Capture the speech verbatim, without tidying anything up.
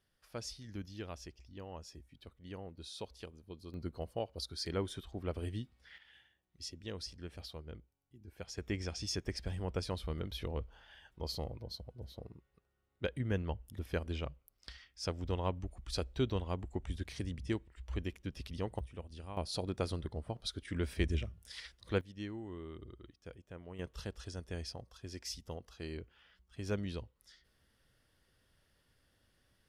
facile de dire à ses clients, à ses futurs clients, de sortir de votre zone de confort parce que c'est là où se trouve la vraie vie. Mais c'est bien aussi de le faire soi-même et de faire cet exercice, cette expérimentation soi-même sur, dans son, dans son, dans son, bah, humainement, de le faire déjà. Ça vous donnera beaucoup plus, ça te donnera beaucoup plus de crédibilité auprès de tes clients quand tu leur diras sors de ta zone de confort parce que tu le fais déjà. Donc la vidéo euh, est, est un moyen très très intéressant, très excitant, très, très amusant.